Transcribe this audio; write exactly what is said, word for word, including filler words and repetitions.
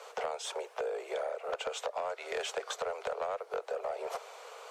transmite, iar această arie este extrem de largă de la